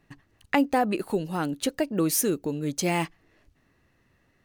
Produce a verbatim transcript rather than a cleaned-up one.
Anh ta bị khủng hoảng trước cách đối xử của người cha.